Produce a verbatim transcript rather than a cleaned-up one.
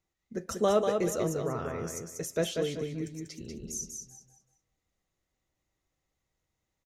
The club, the club is, is on the rise, especially, especially the youth teams.